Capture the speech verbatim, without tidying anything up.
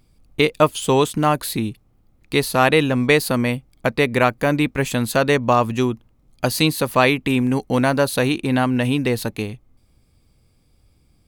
ਇਹ ਅਫ਼ਸੋਸਨਾਕ ਸੀ ਕਿ ਸਾਰੇ ਲੰਬੇ ਸਮੇਂ ਅਤੇ ਗ੍ਰਾਹਕਾਂ ਦੀ ਪ੍ਰਸ਼ੰਸਾ ਦੇ ਬਾਵਜੂਦ ਅਸੀਂ ਸਫ਼ਾਈ ਟੀਮ ਨੂੰ ਉਨ੍ਹਾਂ ਦਾ ਸਹੀ ਇਨਾਮ ਨਹੀਂ ਦੇ ਸਕੇ।